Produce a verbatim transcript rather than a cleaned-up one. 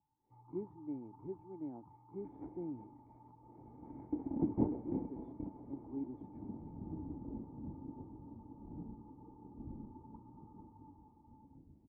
His name, His renown, His fame, our deepest and greatest joy.